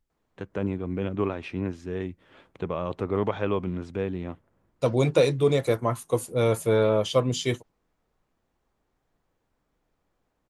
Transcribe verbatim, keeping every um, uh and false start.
التانية جنبنا دول عايشين ازاي. بتبقى تجربة حلوة بالنسبة لي يعني. طب وانت ايه الدنيا كانت معاك في كف... آه، في شرم الشيخ؟